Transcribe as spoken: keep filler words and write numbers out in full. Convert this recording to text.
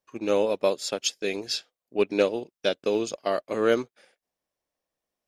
who know about such things would know that those are Urim